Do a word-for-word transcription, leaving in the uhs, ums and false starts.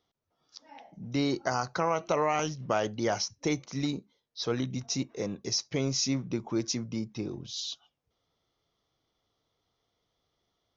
They are characterized by their stately solidity and expensive decorative details.